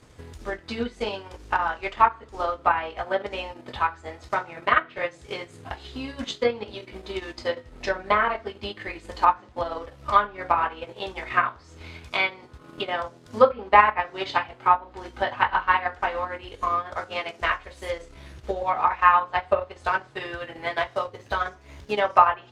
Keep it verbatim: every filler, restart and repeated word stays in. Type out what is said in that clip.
reducing uh, your toxic load by eliminating the toxins from your mattress is a huge thing that you can do to dramatically decrease the toxic load on your body and in your house. And, you know, looking back, I wish I had probably put a higher priority on organic mattresses for our house. I focused on food, and then I focused on, you know, body